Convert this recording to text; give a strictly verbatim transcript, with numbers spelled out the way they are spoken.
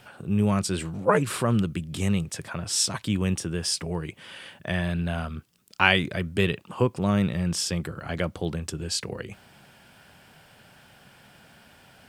nuances right from the beginning to kind of suck you into this story. And um, I, I bit it hook, line, and sinker. I got pulled into this story.